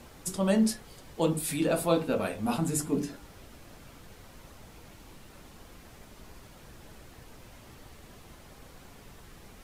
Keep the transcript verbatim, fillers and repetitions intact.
Instrument und viel Erfolg dabei. Machen Sie es gut.